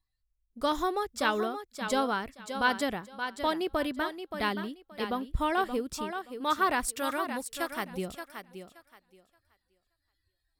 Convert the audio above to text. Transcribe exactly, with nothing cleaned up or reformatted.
ଗହମ, ଚାଉଳ, ଜୱାର, ବାଜରା, ପନିପରିବା, ଡାଲି ଏବଂ ଫଳ ହେଉଛି ମହାରାଷ୍ଟ୍ରର ମୁଖ୍ୟ ଖାଦ୍ୟ ।